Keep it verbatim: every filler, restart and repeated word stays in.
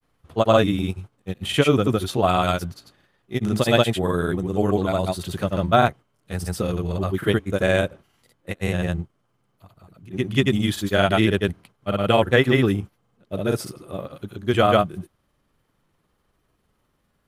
play and show those slides in the sanctuary when the Lord allows us to come back. And, and so uh, we create that and uh, get, get used to the idea that my daughter Kaylee, uh, that's uh, a good job